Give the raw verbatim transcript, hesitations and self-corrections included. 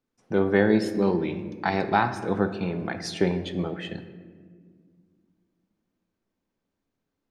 Though very slowly, I at last overcame my strange emotion.